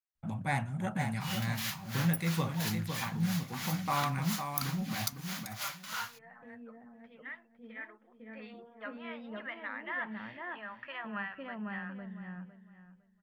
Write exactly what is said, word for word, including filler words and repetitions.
bóng bàn nó rất là nhỏ mà với là cái vợt cái vợt cũng cũng không to lắm, to đúng không bạn? Đúng không bạn? thì nó thì nó đúng thì giống như như bạn nói đó, nhiều khi nào mà mình mình